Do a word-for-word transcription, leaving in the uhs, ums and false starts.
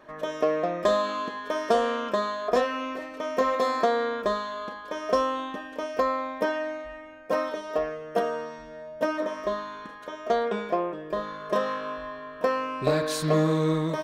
Let's move.